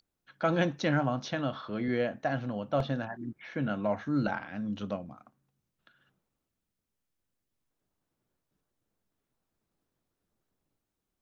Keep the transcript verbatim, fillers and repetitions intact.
刚跟健身房签了合约，但是呢，我到现在还没去呢，老是懒，你知道吗？